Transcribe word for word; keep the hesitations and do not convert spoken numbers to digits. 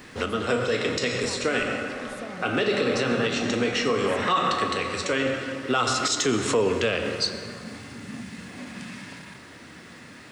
them and hope they can take the strain. A medical examination to make sure your heart can take the strain lasts two full days.